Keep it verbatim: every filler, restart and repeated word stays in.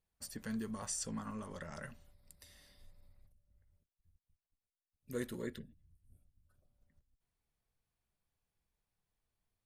Stipendio basso ma non lavorare. Vai tu, vai tu.